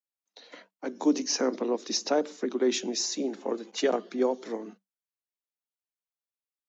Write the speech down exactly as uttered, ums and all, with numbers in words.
A good example of this type of regulation is seen for the T R P operon.